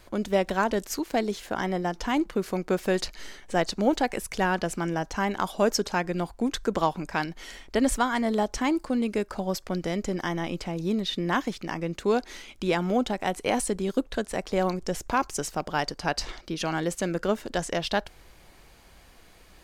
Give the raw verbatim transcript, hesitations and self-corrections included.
Und wer gerade zufällig für eine Lateinprüfung büffelt, seit Montag ist klar, dass man Latein auch heutzutage noch gut gebrauchen kann. Denn es war eine lateinkundige Korrespondentin einer italienischen Nachrichtenagentur, die am Montag als erste die Rücktrittserklärung des Papstes verbreitet hat. Die Journalistin begriff, dass er statt